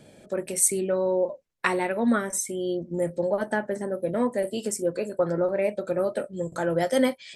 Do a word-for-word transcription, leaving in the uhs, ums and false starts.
porque si lo alargo más, si me pongo a estar pensando que no, que aquí, que si yo qué, que cuando logre esto, que lo otro, nunca lo voy a tener